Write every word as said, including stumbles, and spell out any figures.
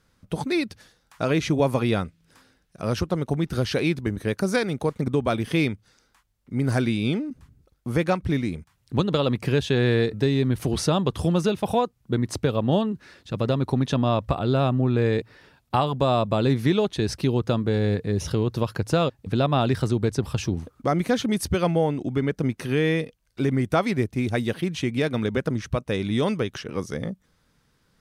תוכנית, הרי שהוא עבריין. הרשות המקומית רשאית במקרה כזה לנקוט נגדו בהליכים מנהליים וגם פליליים. בוא נדבר על המקרה שדי מפורסם בתחום הזה לפחות, במצפה רמון, שהוועדה המקומית שם פעלה מול ארבע בעלי וילות שהזכירו אותם בסחירויות טווח קצר, ולמה ההליך הזה הוא בעצם חשוב? במקרה של מצפה רמון הוא באמת המקרה, למיטב ידיעתי, היחיד שהגיע גם לבית המשפט העליון בהקשר הזה,